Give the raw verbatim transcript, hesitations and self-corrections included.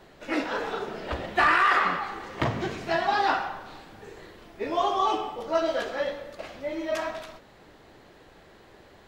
Dad! Kita naman na! Eh, mo, mo! Huwag ka na dyan! Eh, hindi na ba?